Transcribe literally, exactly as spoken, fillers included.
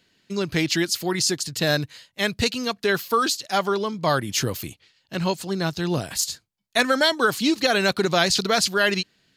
England Patriots forty-six to ten and picking up their first ever Lombardi trophy, and hopefully not their last. And remember, if you've got an Echo device for the best variety